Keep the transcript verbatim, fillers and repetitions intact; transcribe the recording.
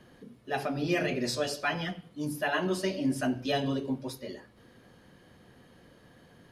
La familia regresó a España, instalándose en Santiago de Compostela.